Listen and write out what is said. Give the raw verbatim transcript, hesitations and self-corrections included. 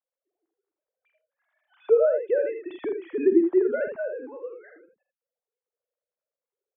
سؤال كارثي، شو اللي بيصير بعد هذا الموضوع؟